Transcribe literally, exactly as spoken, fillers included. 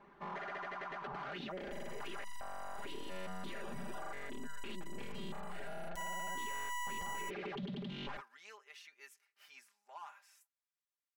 The real issue is he's lost.